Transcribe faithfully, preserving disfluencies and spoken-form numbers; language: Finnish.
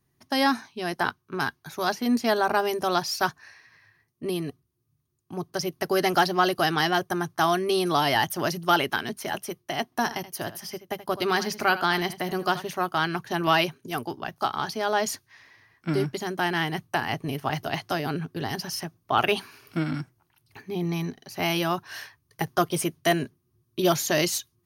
joita mä suosin siellä ravintolassa, niin, mutta sitten kuitenkaan se valikoima ei välttämättä ole niin laaja, että sä voisit valita nyt sieltä sitten, että et syöt sä sitten kotimaisista raaka-aineista tehdyn kasvisruoka-annoksen vai jonkun vaikka aasialaistyyppisen mm. tai näin, että, että niitä vaihtoehtoja on yleensä se pari. Mm. Niin, niin se ei ole, että toki sitten jos söisi